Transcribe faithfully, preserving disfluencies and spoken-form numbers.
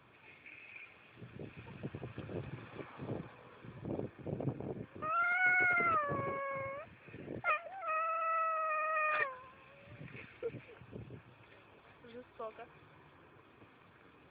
Жестоко.